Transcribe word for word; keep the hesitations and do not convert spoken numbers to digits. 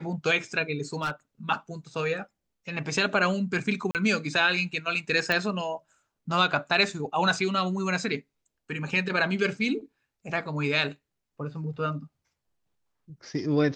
punto extra que le suma más puntos todavía, en especial para un perfil como el mío. Quizás a alguien que no le interesa eso no, no va a captar eso, aún así una muy buena serie, pero imagínate, para mi perfil era como ideal, por eso me gustó tanto. Sí, bueno,